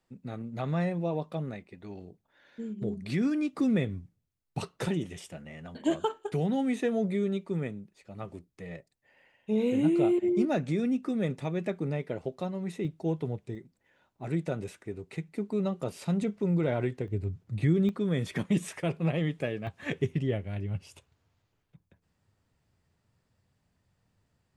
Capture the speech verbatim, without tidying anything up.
な、名前はわかんないけど、うんうん。もう牛肉麺ばっかりでしたね。なんか、どの店も牛肉麺しかなくって。で、なんか、今ええ牛肉麺食べたくないから他の店行こうと思って歩いたんですけど、結局なんかさんじゅっぷんぐらい歩いたけど、牛肉麺しか見つからないみたいなエリアがありました。